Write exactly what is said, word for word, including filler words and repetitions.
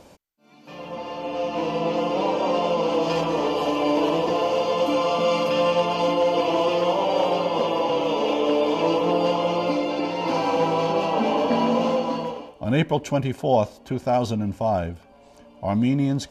On April twenty-fourth, two thousand five, Armenians